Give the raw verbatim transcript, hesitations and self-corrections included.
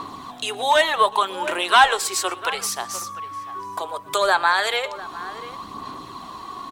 Y vuelvo con regalos y sorpresas, como toda madre.